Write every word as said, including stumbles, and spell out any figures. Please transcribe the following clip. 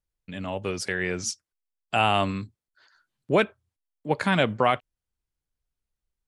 in all those areas. Um, what what kind of brought